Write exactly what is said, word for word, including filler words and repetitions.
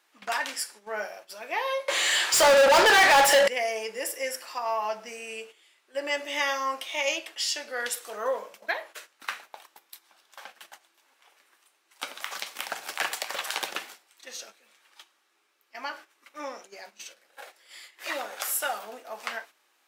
body scrubs, okay? So the one that I got today, this is called the Lemon Pound Cake Sugar Scrub, okay? Just joking. Am I? Mm, yeah, I'm just joking. Anyway, so let me open her